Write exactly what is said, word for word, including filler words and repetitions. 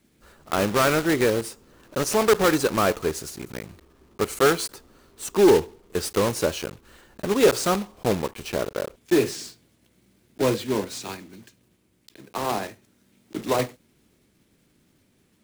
I'm Brian Rodriguez, and the slumber party's at my place this evening. But first, school is still in session, and we have some homework to chat about. This was your assignment, and I would like